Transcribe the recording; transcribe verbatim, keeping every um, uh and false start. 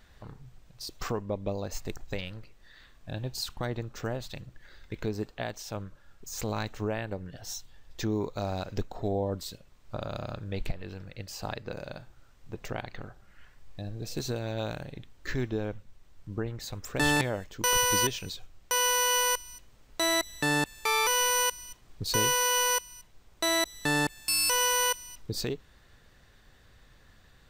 um, it's probabilistic thing, and it's quite interesting because it adds some slight randomness to uh, the chords uh, mechanism inside the the tracker, and this is a it could uh, bring some fresh air to compositions. You see? You see?